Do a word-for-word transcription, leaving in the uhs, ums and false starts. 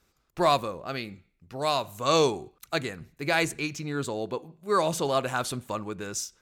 Bravo. I mean, bravo. Again, the guy's eighteen years old, but we're also allowed to have some fun with this.